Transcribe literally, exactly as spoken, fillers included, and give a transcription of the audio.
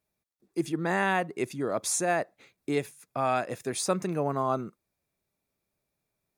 if you're mad, if you're upset, if uh, if there's something going on